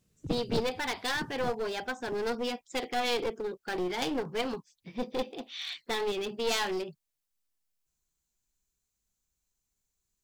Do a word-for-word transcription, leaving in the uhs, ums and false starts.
Sí, vine para acá, pero voy a pasar unos días cerca de, de tu localidad y nos vemos. También es viable.